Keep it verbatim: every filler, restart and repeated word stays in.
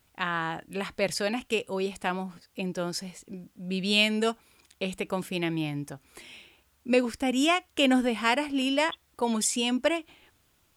a las personas que hoy estamos entonces viviendo este confinamiento. Me gustaría que nos dejaras, Lila, como siempre,